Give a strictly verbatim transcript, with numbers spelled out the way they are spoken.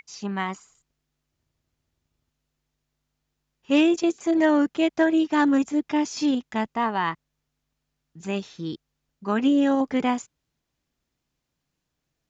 します。平日の受け取りが難しい方は、ぜひご利用ください。